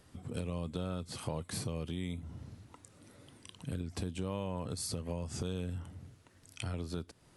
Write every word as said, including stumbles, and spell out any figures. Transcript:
ارادت، خاکساری، التجا، استغاثه، عرض